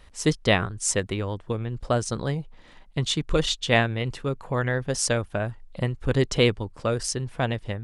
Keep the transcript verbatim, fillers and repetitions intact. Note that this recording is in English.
"Sit down," said the old woman pleasantly, and she pushed Jem into a corner of a sofa and put a table close in front of him.